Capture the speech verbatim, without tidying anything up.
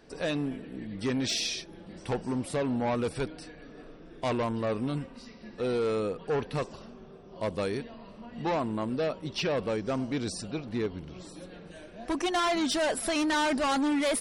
En geniş toplumsal muhalefet alanlarının e, ortak adayı. Bu anlamda iki adaydan birisidir diyebiliriz. Bugün ayrıca Sayın Erdoğan'ın